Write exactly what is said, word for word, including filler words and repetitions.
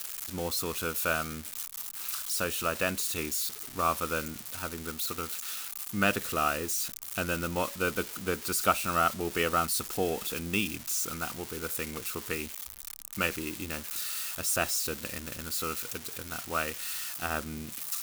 more sort of um, social identities rather than having them sort of medicalised, and then the, mo- the the the discussion around will be around support and needs, and that will be the thing which will be maybe, you know, assessed in in, in a sort of in that way. Um,